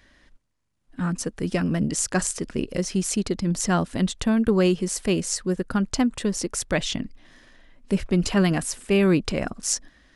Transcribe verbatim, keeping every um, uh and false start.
answered the young man disgustedly as he seated himself and turned away his face with a contemptuous expression. "They've been telling us fairy tales.